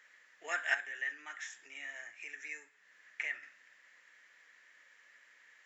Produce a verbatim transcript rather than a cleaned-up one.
What are the landmarks near Hillview Camp?